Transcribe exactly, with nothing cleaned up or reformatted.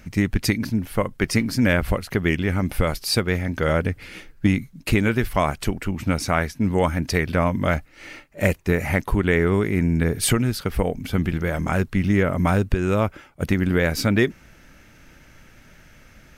Det er betingelsen, for, betingelsen er, at folk skal vælge ham først, så vil han gøre det. Vi kender det fra to tusind og seksten, hvor han talte om, at, at uh, han kunne lave en uh, sundhedsreform, som ville være meget billigere og meget bedre, og det ville være så nemt